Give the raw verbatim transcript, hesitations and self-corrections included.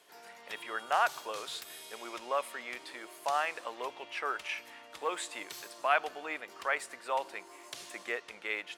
And if you are not close, then we would love for you to find a local church close to you that's Bible-believing, Christ-exalting, and to get engaged